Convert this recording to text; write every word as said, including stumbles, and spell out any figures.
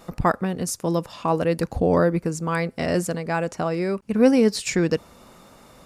apartment is full of holiday decor, because mine is, and I gotta tell you, it really is true that